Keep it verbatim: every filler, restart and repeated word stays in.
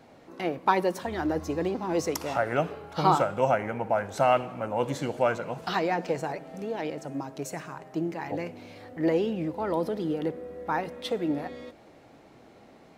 誒拜咗親人啊，自己拎翻去食嘅。係咯，通常都係㗎嘛，拜完山咪攞啲燒肉翻去食咯。係啊，其實呢樣嘢就唔係幾適合。點解咧？你如果攞咗啲嘢，你擺出邊嘅